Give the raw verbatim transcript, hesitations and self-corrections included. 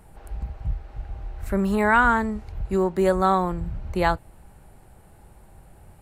From here on, you will be alone, the alchemist